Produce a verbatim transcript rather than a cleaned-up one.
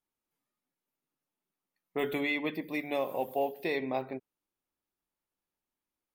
Rydw i wedi blino o bob dim ac yn